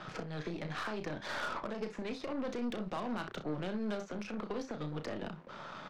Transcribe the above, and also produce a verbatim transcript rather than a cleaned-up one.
Raffinerie in Heide. Und da geht es nicht unbedingt um Baumarktdrohnen, das sind schon größere Modelle.